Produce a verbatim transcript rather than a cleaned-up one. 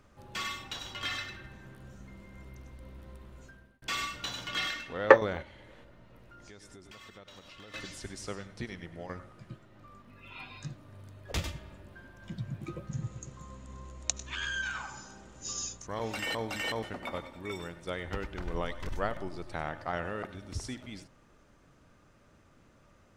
Well, uh, I guess there's not that much left in City seventeen anymore. Probably, probably talking about ruins. I heard they were like Rappel's attack. I heard the C P's